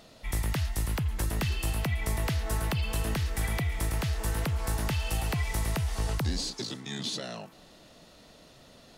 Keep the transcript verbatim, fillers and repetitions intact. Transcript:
This is a new sound.